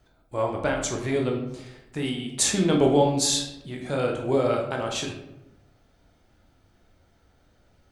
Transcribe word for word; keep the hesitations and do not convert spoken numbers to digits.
Well, I'm about to reveal them. The two number ones you heard were, and I should